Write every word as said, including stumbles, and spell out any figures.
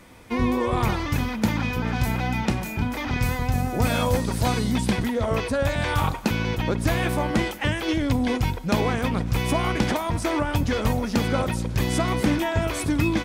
Well, the funny used to be a day, a day for me and you. Now when funny comes around, girl, you've got something else to do.